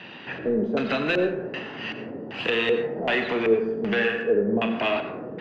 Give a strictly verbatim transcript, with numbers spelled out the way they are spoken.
en Santander. Eh, ahí puedes ver el mapa